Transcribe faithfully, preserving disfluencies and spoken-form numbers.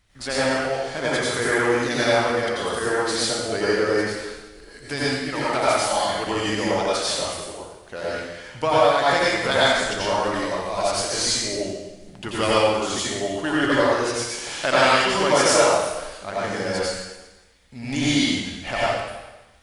example, and it's a fairly inelegant or fairly simple database, then, you know, that's fine. What do you need all that stuff for, okay? But I think the vast majority of us as S Q L developers, S Q L query artists, and I include myself, I guess, need help